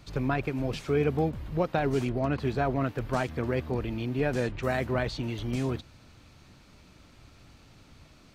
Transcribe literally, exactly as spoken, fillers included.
To make it more streetable, what they really wanted to is they wanted to break the record in India. The drag racing is new. It's